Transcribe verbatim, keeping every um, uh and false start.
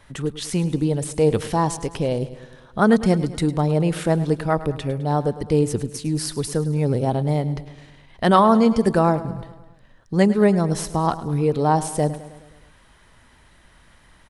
which seemed to be in a state of fast decay, unattended to by any friendly carpenter now that the days of its use were so nearly at an end, and on into the garden, lingering on the spot where he had last said